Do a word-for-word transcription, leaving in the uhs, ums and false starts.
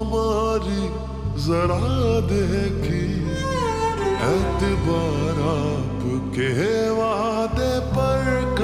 जरा देखी एतबार आपके वादे पर